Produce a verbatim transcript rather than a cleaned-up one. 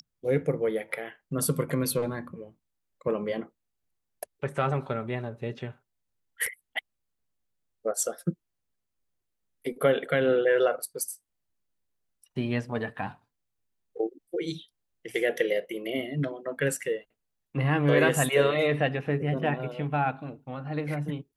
Voy a ir por Boyacá. No sé por qué me suena como colombiano. Pues todas son colombianas, de hecho. Pasa. ¿Y cuál, cuál era la respuesta? Sí, es Boyacá. Uy, y fíjate, le atiné, ¿eh? No, no crees que Déjame, me hubiera todavía salido esté esa, yo soy de allá, qué sonado. chimba, ¿cómo, cómo sales así?